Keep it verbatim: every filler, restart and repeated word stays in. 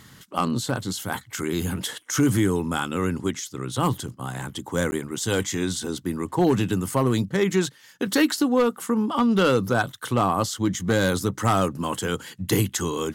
unsatisfactory and trivial manner in which the result of my antiquarian researches has been recorded in the following pages, it takes the work from under that class which bears the proud motto, Datur